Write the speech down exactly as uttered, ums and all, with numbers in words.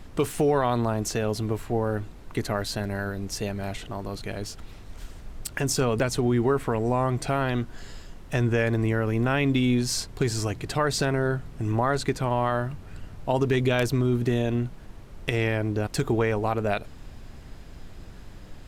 before online sales and before Guitar Center and Sam Ash and all those guys. And so that's what we were for a long time. And then in the early nineties, places like Guitar Center and Mars Guitar, all the big guys moved in and uh, took away a lot of that